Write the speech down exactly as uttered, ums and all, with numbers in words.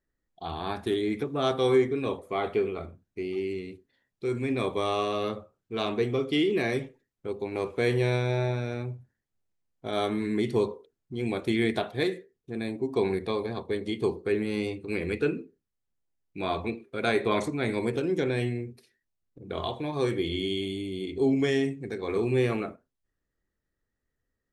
À, thì cấp ba tôi có nộp vài trường lần thì tôi mới nộp ờ, làm bên báo chí này, rồi còn nộp bên ờ, ờ, mỹ thuật, nhưng mà thi rồi tập hết, cho nên cuối cùng thì tôi phải học bên kỹ thuật, bên công nghệ máy tính, mà cũng ở đây toàn suốt ngày ngồi máy tính cho nên đầu óc nó hơi bị u mê, người ta gọi là u mê không nè.